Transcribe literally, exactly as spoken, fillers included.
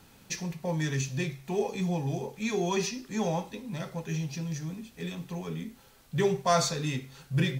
contra o Palmeiras deitou e rolou, e hoje, e ontem, né, contra o Argentinos Júnior, ele entrou ali, deu um passe ali, brigou.